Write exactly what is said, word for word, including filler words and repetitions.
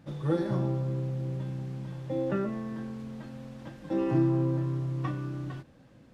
a greyhound.